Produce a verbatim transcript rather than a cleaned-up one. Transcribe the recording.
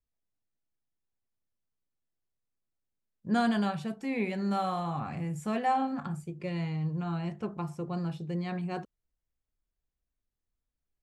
No, no, no, yo estoy viviendo eh, sola, así que no, esto pasó cuando yo tenía mis gatos.